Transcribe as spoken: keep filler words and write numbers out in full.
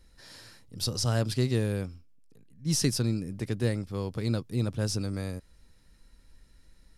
jamen, så, så har jeg måske ikke øh, lige set sådan en degradering på, på en, af, en af pladserne med